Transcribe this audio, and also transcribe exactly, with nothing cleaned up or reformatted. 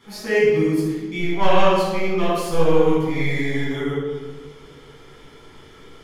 Stay boots, he was beloved so dear.